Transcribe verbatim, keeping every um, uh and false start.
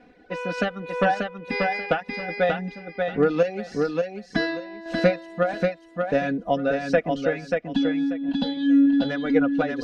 It's the seventh fret, seventh fret, back to the bend, back to the bend, release, release, release, fifth fret, fifth fret, then on the then second on string, second string, second string, and then we're going to play the